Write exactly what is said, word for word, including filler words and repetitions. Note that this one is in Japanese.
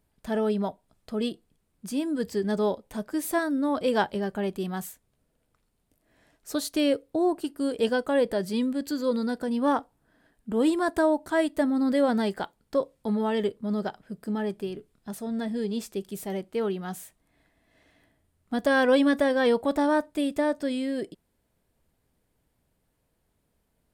タロイモ、鳥、人物などたくさんの絵が描かれています。そして大きく描かれた人物像の中には、ロイマタを描いたものではないかと思われるものが含まれている。そんな風に指摘されております。また、ロイマタが横たわっていたという